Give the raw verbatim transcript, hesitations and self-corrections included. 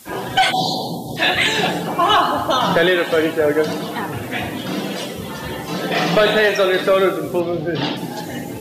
Can I leave it funny, Helga? Yeah. Put hands on your shoulders and pull them in.